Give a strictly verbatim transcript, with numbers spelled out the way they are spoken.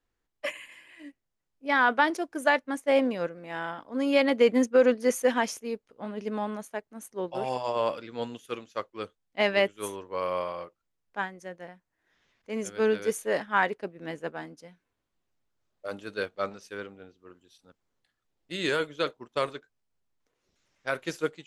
Ya ben çok kızartma sevmiyorum ya. Onun yerine deniz börülcesi haşlayıp onu limonlasak nasıl olur? Aa, limonlu sarımsaklı. O da güzel Evet, olur bak. bence de. Deniz Evet, evet. börülcesi harika bir meze bence. Bence de. Ben de severim deniz börülcesini. İyi ya, güzel kurtardık. Herkes rakı